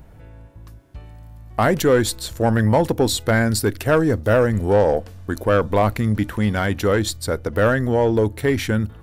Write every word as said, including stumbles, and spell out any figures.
I-joists forming multiple spans that carry a bearing wall require blocking between I-joists at the bearing wall location